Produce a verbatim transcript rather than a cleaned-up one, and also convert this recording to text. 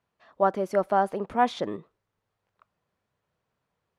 What is your first impression?